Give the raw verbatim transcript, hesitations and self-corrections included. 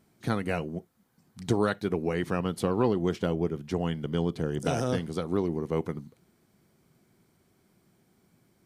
kind of got w- directed away from it. So I really wished I would have joined the military back uh-huh. then, because that really would have opened